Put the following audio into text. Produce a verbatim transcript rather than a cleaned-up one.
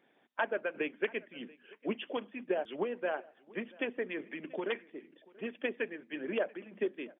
other than the executive, which considers whether this person has been corrected, this person has been rehabilitated,